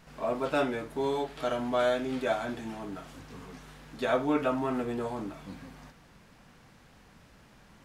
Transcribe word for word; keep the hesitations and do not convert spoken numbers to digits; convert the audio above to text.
और बता मेरे को करम्बाया निंजा हंटे न्योना जाबुल दम्मन नबी न्योना